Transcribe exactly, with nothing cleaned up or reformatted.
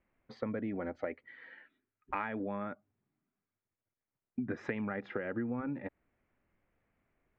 somebody when it's like, I want the same rights for everyone. And